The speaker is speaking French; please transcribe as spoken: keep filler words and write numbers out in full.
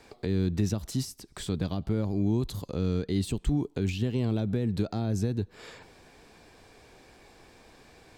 euh, des artistes, que ce soit des rappeurs ou autres, euh, et surtout euh, gérer un label de A à Z.